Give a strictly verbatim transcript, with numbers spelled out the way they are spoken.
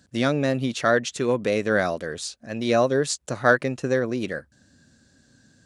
The young men he charged to obey their elders, and the elders to hearken to their leader.